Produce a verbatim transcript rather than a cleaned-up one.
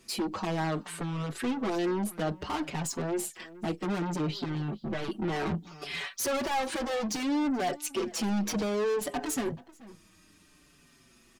to call out for free ones, the podcast ones, like the ones you're hearing right now. So without further ado, let's get to today's episode.